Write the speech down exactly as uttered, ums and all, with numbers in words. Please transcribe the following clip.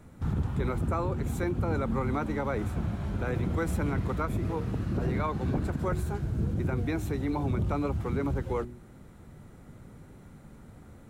que no ha estado exenta de la problemática país. La delincuencia, el narcotráfico ha llegado con mucha fuerza y también seguimos aumentando los problemas de cobertura.